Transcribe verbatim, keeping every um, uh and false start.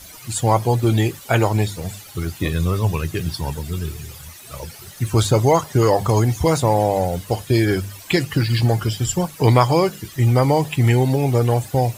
Ils sont abandonnés à leur naissance. Oui, parce qu'il y a une raison pour laquelle ils sont abandonnés. Alors, il faut savoir que, encore une fois, sans porter quelque jugement que ce soit, au Maroc, une maman qui met au monde un enfant